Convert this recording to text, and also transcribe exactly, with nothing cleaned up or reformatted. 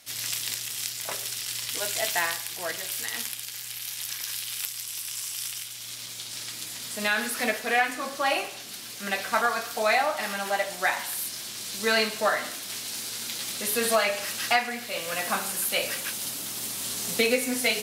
Look at that gorgeousness. So now I'm just gonna put it onto a plate. I'm gonna cover it with foil and I'm gonna let it rest. Really important. This is like everything when it comes to steak. Biggest mistake